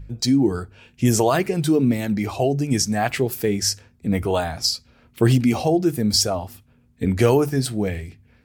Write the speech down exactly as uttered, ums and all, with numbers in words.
doer, he is like unto a man beholding his natural face in a glass. For he beholdeth himself, and goeth his way,